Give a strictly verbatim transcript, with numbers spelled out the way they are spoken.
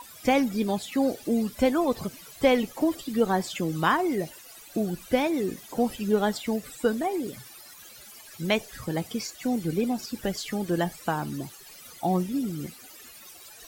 telle dimension ou telle autre, telle configuration mâle ou telle configuration femelle. Mettre la question de l'émancipation de la femme en ligne